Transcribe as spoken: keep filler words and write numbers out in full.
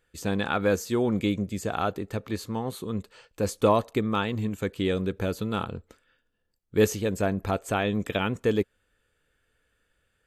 seine Aversion gegen diese Art Etablissements und das dort gemeinhin verkehrende Personal. Wer sich an seinen paar Zeilen Grandele